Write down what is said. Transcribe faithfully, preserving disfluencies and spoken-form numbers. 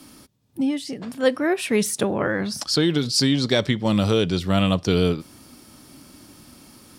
Usually the grocery stores. So you just so you just got people in the hood just running up to the